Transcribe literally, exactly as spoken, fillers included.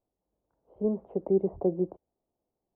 симс четыреста детей